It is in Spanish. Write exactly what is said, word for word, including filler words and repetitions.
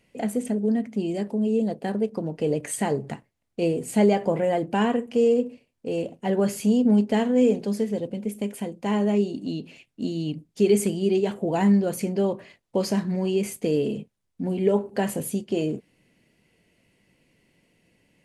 haces alguna actividad con ella en la tarde, como que la exalta. Eh, sale a correr al parque, eh, algo así, muy tarde, entonces de repente está exaltada y, y, y quiere seguir ella jugando, haciendo cosas muy, este, muy locas, así que